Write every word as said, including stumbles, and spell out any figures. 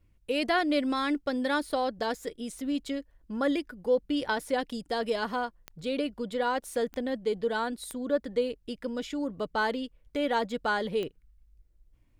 एह्‌दा निर्माण पंदरां सौ दस ईस्वी च मलिक गोपी आसेआ कीता गेआ हा, जेह्‌ड़े गुजरात सल्तनत दे दुरान सूरत दे इक मश्हूर बपारी ते राज्यपाल हे।